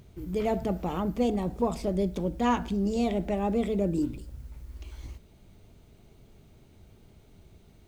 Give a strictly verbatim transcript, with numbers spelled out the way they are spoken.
della quarantena, a forza di trottare, finire per avere la Bibbia.